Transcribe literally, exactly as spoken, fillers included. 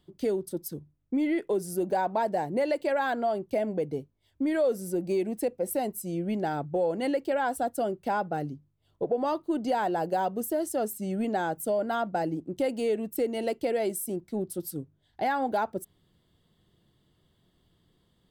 nke ụtụtụ, mmiri ozuzo ga-agbada n'elekere anọ nke mgbede. Mmiri ozuzo ga-erute pasentị iri na abụọ n'elekere asatọ nke abalị. Okpomọkụ dị ala ga-abụ Celsius iri na atọ n'abalị nke ga-erute n'elekere isii nke ụtụtụ. Anyanwụ ga-apụta